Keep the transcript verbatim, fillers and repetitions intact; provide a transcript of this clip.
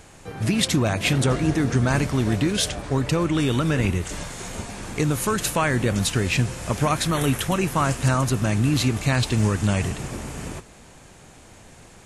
These two actions are either dramatically reduced or totally eliminated. In the first fire demonstration, approximately twenty-five pounds of magnesium casting were ignited.